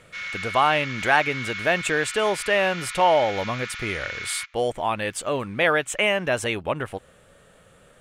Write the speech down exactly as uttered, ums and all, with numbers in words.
The Divine Dragon's Adventure still stands tall among its peers, both on its own merits and as a wonderful